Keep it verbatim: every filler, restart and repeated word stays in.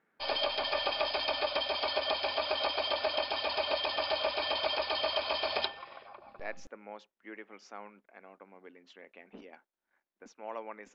That's the most beautiful sound an automobile engineer can hear. The smaller one is